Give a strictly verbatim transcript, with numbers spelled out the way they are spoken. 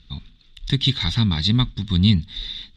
특히 가사 마지막 부분인